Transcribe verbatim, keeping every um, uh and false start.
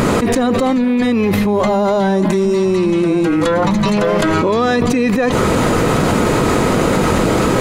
تطمن فؤادي وتذكر